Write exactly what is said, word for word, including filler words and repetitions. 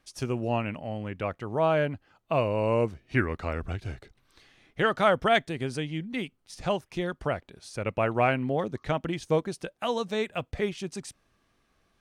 to the one and only Doctor Ryan of Hero Chiropractic. Hero Chiropractic is a unique healthcare practice set up by Ryan Moore. The company's focus to elevate a patient's experience